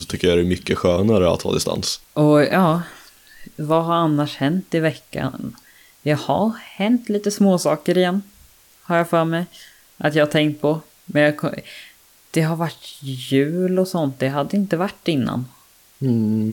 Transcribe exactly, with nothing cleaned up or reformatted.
så tycker jag det är mycket skönare att ha distans. Och ja, vad har annars hänt i veckan? Det har hänt lite små saker igen, har jag för mig att jag har tänkt på. Men jag, det har varit jul och sånt, det hade inte varit innan. Mm.